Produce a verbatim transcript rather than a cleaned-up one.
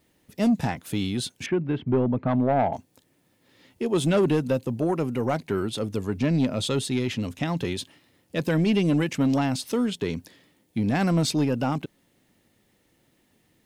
impact fees should this bill become law. It was noted that the Board of Directors of the Virginia Association of Counties, at their meeting in Richmond last Thursday, unanimously adopted